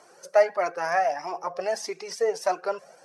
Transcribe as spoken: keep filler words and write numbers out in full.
पड़ता है। हम अपने सिटी से सलकन